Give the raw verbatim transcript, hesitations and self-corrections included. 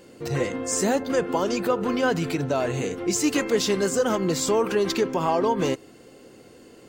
है। सेहत में पानी का बुनियादी किरदार है। इसी के पेश नजर हमने सोल्ट रेंज के पहाड़ों में